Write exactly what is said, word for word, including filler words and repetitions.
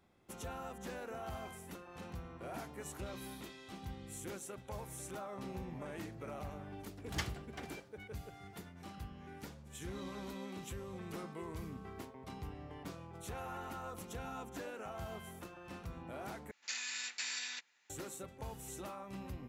Tjaaf giraf, ek is gif, soos 'n pofslang my braad. Tjoen, tjoen, baboon, tjaaf, tjaaf giraf, ek is soos 'n pofslang